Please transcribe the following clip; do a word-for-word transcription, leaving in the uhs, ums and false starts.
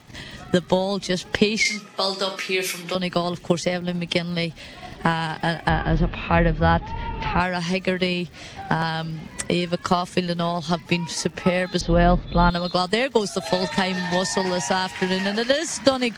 The ball just patient build up here from Donegal. Of course, Evelyn McGinley uh, uh, as a part of that. Tara Hegarty, um, Ava Caulfield and all have been superb as well. Lana McLeod. There goes the full-time whistle this afternoon, and it is Donegal